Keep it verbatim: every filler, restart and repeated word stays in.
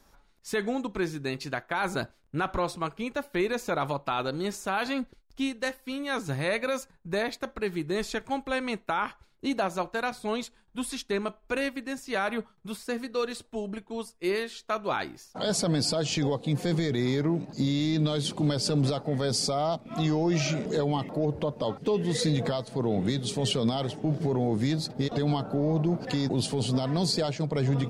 Segundo o presidente da casa, na próxima quinta-feira será votada a mensagem que define as regras desta previdência complementar e das alterações do sistema previdenciário dos servidores públicos estaduais. Essa mensagem chegou aqui em fevereiro e nós começamos a conversar e hoje é um acordo total. Todos os sindicatos foram ouvidos, os funcionários públicos foram ouvidos e tem um acordo que os funcionários não se acham prejudicados